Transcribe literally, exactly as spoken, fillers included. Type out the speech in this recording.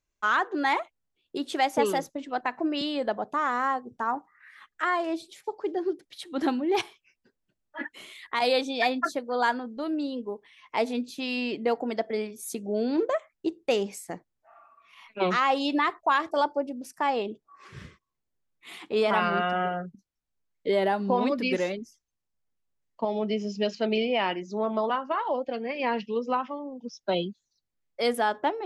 lado, né? E tivesse Sim. acesso pra gente botar comida, botar água e tal. Aí a gente ficou cuidando do pitbull da mulher. Aí a gente, a gente chegou lá no domingo. A gente deu comida pra ele segunda e terça. Sim. Aí na quarta ela pôde buscar ele. Ele era ah, muito grande. Ele era muito diz, grande. Como dizem os meus familiares, uma mão lava a outra, né? E as duas lavam os pés. Exatamente.